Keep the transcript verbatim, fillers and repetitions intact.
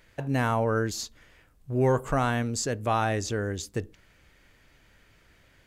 Adenauer's war crimes advisors, the